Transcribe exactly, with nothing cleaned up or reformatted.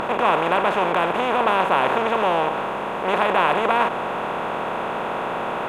ก่อนมีนัดประชุมกันพี่ก็มาสายครึ่งชั่วโมงมีใครด่าพี่บ้าง